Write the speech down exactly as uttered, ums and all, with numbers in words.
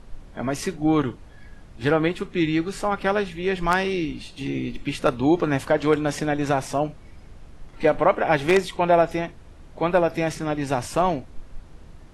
é mais seguro. Geralmente o perigo são aquelas vias mais de, de pista dupla, né? Ficar de olho na sinalização. Porque a própria, às vezes quando ela tem, quando ela tem a sinalização,